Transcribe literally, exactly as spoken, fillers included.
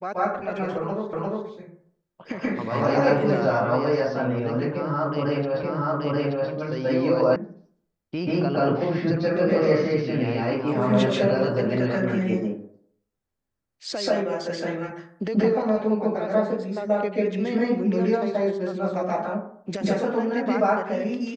बात करना चाहता हूँ। हाँ भाई, मैं बिल्कुल जा रहा हूँ भाई, ऐसा नहीं हो, लेकिन हाँ थोड़े इन्वेस्टमेंट हाँ थोड़े इन्वेस्टमेंट सही हुआ है कि कि कल कल को को फ्यूचर में फ्यूचर कोई में कोई ऐसी ऐसी इश्यू नहीं नहीं आए आए कि हाँ मैंने फ्यूचर में गलत कोई दिक्कत इन्वेस्टमेंट की नहीं। थी। सही सही बात है, बात है, सही सही बात। बात। देखो, देखो, मैं मैं तुमको तुमको पंद्रह पंद्रह से से बीस बीस लाख लाख के के बीच में बीच में medium medium size size business business बताता हूँ। बताता हूँ। जैसे जैसे तुमने तुमने भी भी बात बात करी करी कि कि